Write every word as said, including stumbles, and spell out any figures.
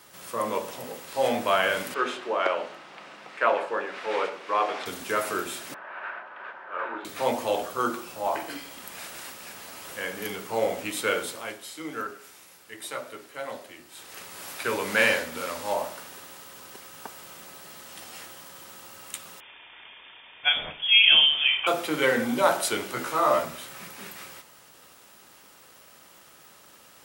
from a poem by an erstwhile California poet, Robinson Jeffers. Uh, it was a poem called Hurt Hawk. And in the poem he says, "I'd sooner accept the penalties, kill a man than a hawk." Up to their nuts and pecans.